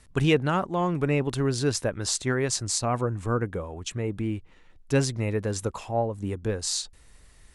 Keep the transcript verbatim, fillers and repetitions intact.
But he had not long been able to resist that mysterious and sovereign vertigo which may be designated as the call of the abyss.